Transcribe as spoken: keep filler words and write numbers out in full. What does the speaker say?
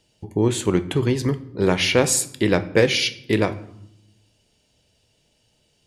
repose sur le tourisme, la chasse et la pêche et la